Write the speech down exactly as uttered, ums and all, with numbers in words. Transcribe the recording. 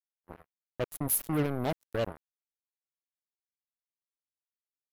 But since stealing much better.